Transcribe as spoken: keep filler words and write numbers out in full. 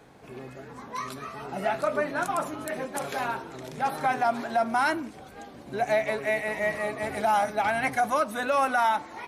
אז על כל פנים, למה עושים שכל דווקא למן, לענני כבוד ולא